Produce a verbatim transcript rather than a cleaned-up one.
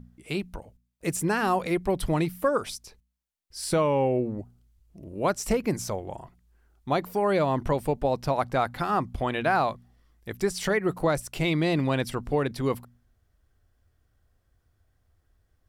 April. It's now April twenty-first. So what's taking so long? Mike Florio on Pro Football Talk dot com pointed out, if this trade request came in when it's reported to have